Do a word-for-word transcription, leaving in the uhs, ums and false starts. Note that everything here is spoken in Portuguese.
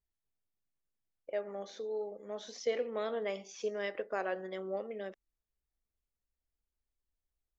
É o nosso, nosso ser humano, né, em si não é preparado, né? Um homem não é